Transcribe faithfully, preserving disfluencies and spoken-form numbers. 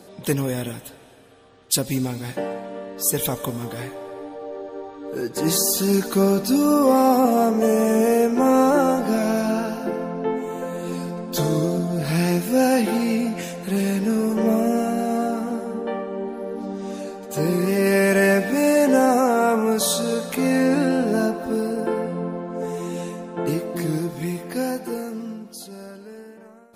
दिन हो या रात, जब भी मांगा है सिर्फ आपको मांगा है। जिसको दुआ में मांगा तू है वही रहनुमा, तेरे बिना मुश्किल अब एक भी कदम चलना।